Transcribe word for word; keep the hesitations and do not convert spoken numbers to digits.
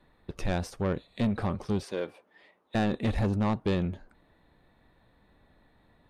The tests were inconclusive, and it has not been